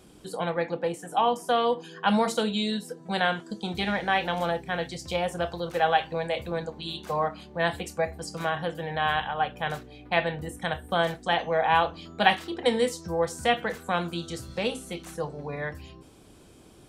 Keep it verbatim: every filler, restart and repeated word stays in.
on a regular basis. Also, I more so use when I'm cooking dinner at night and I want to kind of just jazz it up a little bit. I like doing that during the week, or when I fix breakfast for my husband and I, I like kind of having this kind of fun flatware out. But I keep it in this drawer separate from the just basic silverware,